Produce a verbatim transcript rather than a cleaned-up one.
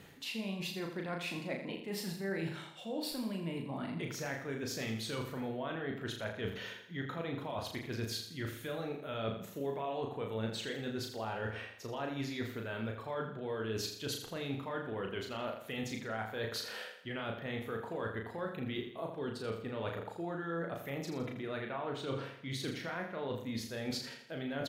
change their production technique. This is very wholesomely made wine. Exactly the same. So from a winery perspective, you're cutting costs because it's you're filling a four bottle equivalent straight into this bladder. It's a lot easier for them. The cardboard is just plain cardboard. There's not fancy graphics. You're not paying for a cork. A cork can be upwards of, you know, like a quarter. A fancy one can be like a dollar. So you subtract all of these things. I mean, that's